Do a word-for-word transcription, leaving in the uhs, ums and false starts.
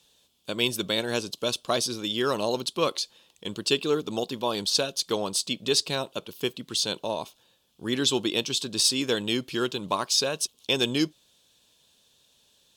That means the Banner has its best prices of the year on all of its books. In particular, the multi-volume sets go on steep discount up to fifty percent off. Readers will be interested to see their new Puritan box sets and the new